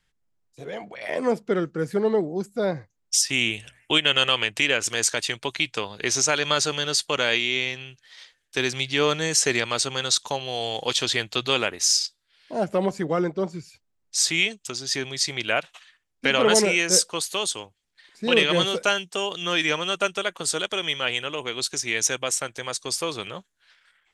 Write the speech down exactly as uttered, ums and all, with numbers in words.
Se ven buenos, pero el precio no me gusta. Sí. Uy, no, no, no, mentiras, me descaché un poquito. Ese sale más o menos por ahí en tres millones, sería más o menos como ochocientos dólares. Ah, estamos igual entonces. Sí, entonces sí es muy similar, Sí, pero aún pero bueno, así es eh, costoso. sí, Bueno, porque digamos no hasta- tanto, no, digamos no tanto la consola, pero me imagino los juegos que sí deben ser bastante más costosos, ¿no?